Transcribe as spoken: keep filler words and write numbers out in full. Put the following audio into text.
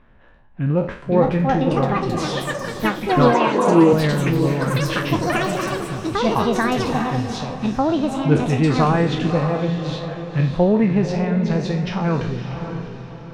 And look forth into the darkness. Not cruel air and Lord. Lifted his eyes to the heavens, and folding his hands Lifted his eyes to the heavens, and folding his hands as in childhood.